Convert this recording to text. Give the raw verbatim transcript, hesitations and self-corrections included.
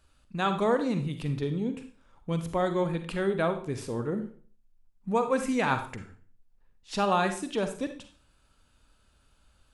Now, guardian, he continued, when Spargo had carried out this order, what was he after? Shall I suggest it?